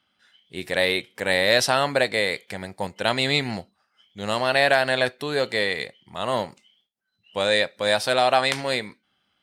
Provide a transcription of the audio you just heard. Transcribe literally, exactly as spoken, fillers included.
Y creí, creé esa hambre que, que me encontré a mí mismo. De una manera en el estudio que, mano, puede, puede hacer ahora mismo y